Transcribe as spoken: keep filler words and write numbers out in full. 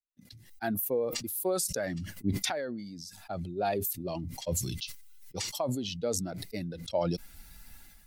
And for the first time, retirees have lifelong coverage. Your coverage does not end at all.